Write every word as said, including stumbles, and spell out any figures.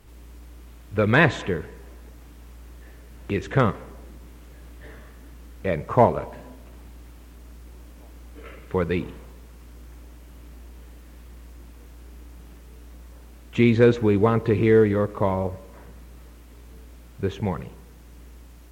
The Master is come, and calleth for thee. Jesus, we want to hear your call this morning.